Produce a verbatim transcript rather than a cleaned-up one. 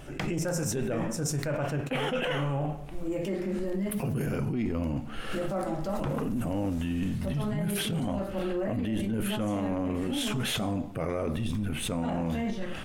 Et ça, ça s'est, fait, ça s'est fait à partir de quel moment ? Il y a quelques années. Oh ben, oui, en, il n'y a pas longtemps. Oh, non, du, dix-neuf cents, en dix-neuf cent soixante, par là, dix-neuf cent